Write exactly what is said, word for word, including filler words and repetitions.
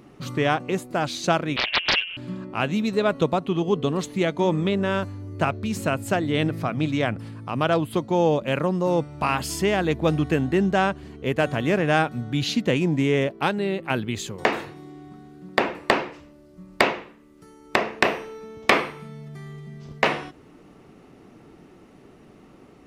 ustea ez da sarri. Adibide bat topatu dugu Donostiako Mena tapizatzaileen familian. Amara auzoko errondo pasealekuan duten denda eta tailerrera bisita egin die Ane Albizu.